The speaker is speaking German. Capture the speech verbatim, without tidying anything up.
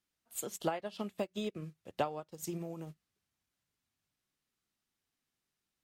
Das ist leider schon vergeben, bedauerte Simone.